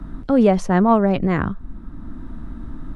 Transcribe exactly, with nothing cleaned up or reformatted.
Oh yes, I'm all right now.